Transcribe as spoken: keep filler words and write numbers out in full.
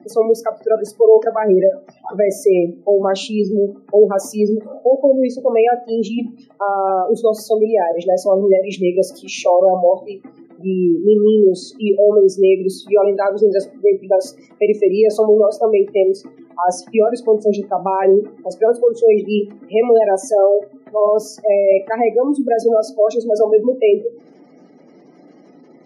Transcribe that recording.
somos capturados por outra barreira, que vai ser ou machismo, ou racismo, ou como isso também atinge uh, os nossos familiares, né? São as mulheres negras que choram a morte de meninos e homens negros violentados dentro das periferias. Somos nós também que temos as piores condições de trabalho, as piores condições de remuneração. Nós é, carregamos o Brasil nas costas, mas ao mesmo tempo